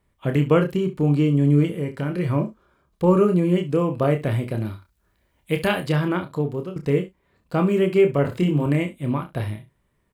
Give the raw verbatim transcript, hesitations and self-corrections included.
ᱟᱹᱰᱤ ᱵᱟᱹᱲᱛᱤ ᱯᱩᱸᱜᱤ ᱧᱩᱧᱩᱭᱤᱡ ᱮ ᱠᱟᱱ ᱨᱮᱦᱚᱸ ᱯᱟᱹᱣᱨᱟᱹ ᱧᱩᱧᱩᱭᱤᱡ ᱫᱚ ᱵᱟᱭ ᱛᱟᱦᱮᱸ ᱠᱟᱱᱟ ᱾ ᱮᱴᱟᱜ ᱡᱟᱦᱟᱸᱱᱟᱜ ᱠᱚ ᱵᱚᱫᱚᱞ ᱛᱮ ᱠᱟᱹᱢᱤ ᱨᱮᱜᱮ ᱵᱟᱹᱲᱛᱤ ᱢᱚᱱᱮ ᱮᱢᱟᱜ ᱛᱟᱦᱮᱸ ᱾